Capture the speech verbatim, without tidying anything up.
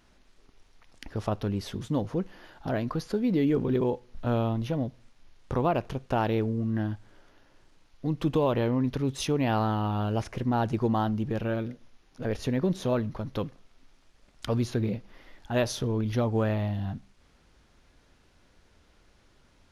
che ho fatto lì su Snowfall. Allora, in questo video io volevo uh, diciamo provare a trattare un, un tutorial, un'introduzione alla schermata, i comandi per la versione console, in quanto ho visto che adesso il gioco è